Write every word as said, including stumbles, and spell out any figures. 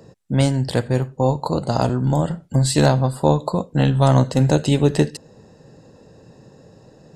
mentre per poco Dalmor non si dava fuoco nel vano tentativo di detenerlo.